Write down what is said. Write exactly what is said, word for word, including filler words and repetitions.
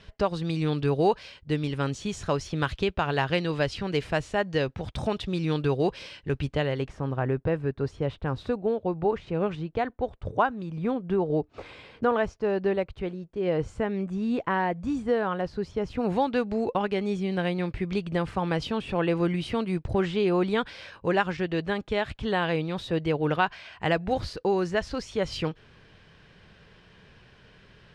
quatorze millions d'euros. deux mille vingt-six sera aussi marqué par la rénovation des façades pour trente millions d'euros. L'hôpital Alexandra Lepay veut aussi acheter un second robot chirurgical pour trois millions d'euros. Dans le reste de l'actualité, samedi à dix heures, l'association Vent debout organise une réunion publique d'information sur l'évolution du projet éolien au large de Dunkerque. La réunion se déroulera à la Bourse aux associations.